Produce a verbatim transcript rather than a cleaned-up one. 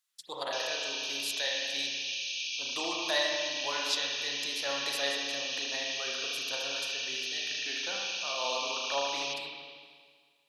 इसको हराया था, जो कि उस टाइम की दो टाइम वर्ल्ड चैंपियन थी, seventy five and seventy nine world cup जीता था वेस्ट इंडीज़ ने क्रिकेट का, और वो टॉप टीम थी।